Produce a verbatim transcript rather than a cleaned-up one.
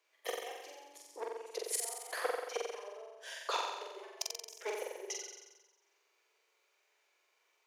The Neptunes released a self-credited album called The Neptunes Present.